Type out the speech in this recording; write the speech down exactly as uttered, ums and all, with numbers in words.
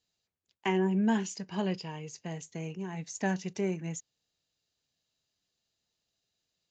And I must apologise first thing, I've started doing this